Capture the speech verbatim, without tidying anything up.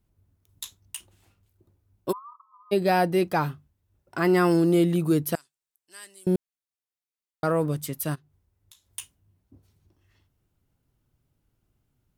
onye ga-adị ka anyanwụ n'eluigwe taa, naanị mmiri gbara ụbọchị taa.